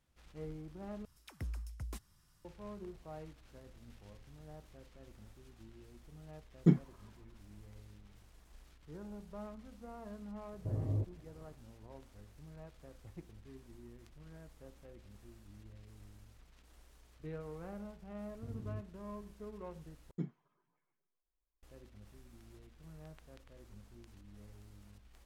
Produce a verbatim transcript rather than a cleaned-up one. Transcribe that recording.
Abraham forty-five seconds for to my left, that that can see the A to my left, that that can see the A. Feel the bounds of dry and hard band together like no log break. To my left, that that can see the A. To my left, that that can see the A. Bill ran up, had a little black dog, so lost it. That can see the A. To my left, that that can see the A.